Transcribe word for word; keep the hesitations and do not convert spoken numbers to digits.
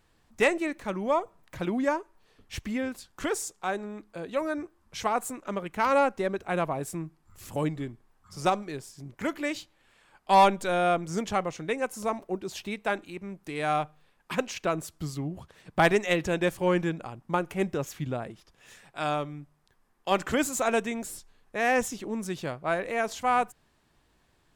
Daniel Kaluuya, Kaluuya spielt Chris, einen äh, jungen, schwarzen Amerikaner, der mit einer weißen Freundin zusammen ist. Sie sind glücklich und ähm, sie sind scheinbar schon länger zusammen und es steht dann eben der Anstandsbesuch bei den Eltern der Freundin an. Man kennt das vielleicht. Ähm, und Chris ist allerdings, er ist sich unsicher, weil er ist schwarz,